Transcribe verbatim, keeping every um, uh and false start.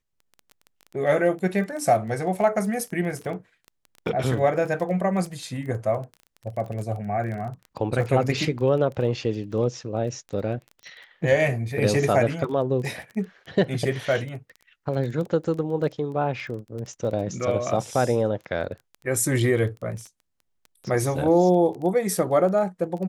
Eu- Era o que eu tinha pensado, mas eu vou falar com as minhas primas, então. Acho que agora dá até pra comprar umas bexigas e tal. Pra falar pra elas arrumarem lá. Compra Só que eu aquela vou ter que. bexigona pra encher de doce lá, estourar. É, encher encher de Criançada fica farinha. maluca. Encher de farinha. Fala, junta todo mundo aqui embaixo. Vamos estourar, estoura só Nossa. farinha na cara. E a sujeira que faz. Mas eu Sucesso. vou, vou ver isso. Agora dá até pra